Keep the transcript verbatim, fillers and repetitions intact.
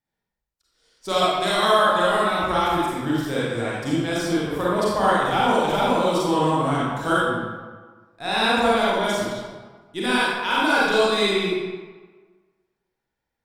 So there are there are nonprofits and groups that, that I do mess with, but for the most part, if I don't if I don't know what's going on behind the curtain, I'm probably not gonna mess with you. You're not. I'm not donating.